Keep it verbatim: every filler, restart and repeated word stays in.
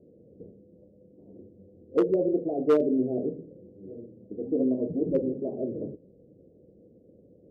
ايش لازم يطلع الجواب النهائي؟ إذا كان المفروض لازم يطلع ألف